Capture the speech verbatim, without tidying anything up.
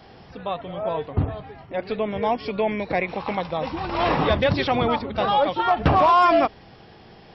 Se bat unul cu altul. E acția domnul înalt și domnul care e în costum Adidas. Ia, vezi și așa mă uiți, uitați-vă. Doamnă!